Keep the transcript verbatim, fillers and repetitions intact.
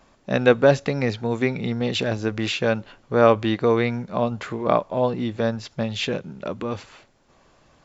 And the best thing is moving image exhibition will be going on throughout all events mentioned above